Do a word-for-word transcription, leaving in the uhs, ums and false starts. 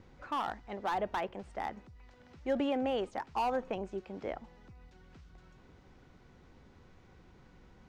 car and ride a bike instead. You'll be amazed at all the things you can do.